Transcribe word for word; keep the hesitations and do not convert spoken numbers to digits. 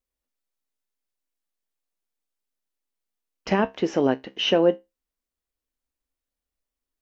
Tap to select Show It